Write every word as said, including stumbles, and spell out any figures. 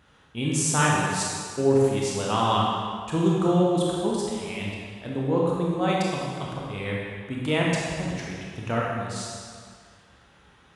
In silence, Orpheus led on, till the goal was close at hand, and the welcoming light of the upper air began to penetrate the darkness.